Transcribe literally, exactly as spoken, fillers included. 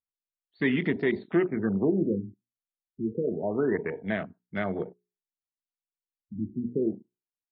See, you can take scriptures and read them. You say, I read that. Now, now what? Did you take